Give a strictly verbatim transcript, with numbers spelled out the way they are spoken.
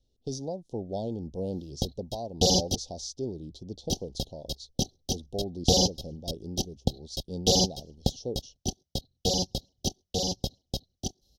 His love for wine and brandy is at the bottom of all this hostility to the temperance cause, was boldly said of him by individuals in and out of his church.